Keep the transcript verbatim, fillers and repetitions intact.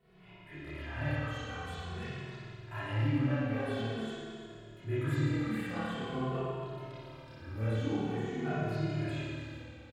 Mais que c'était plus fin cependant. L'oiseau réfuma ainsi la suite.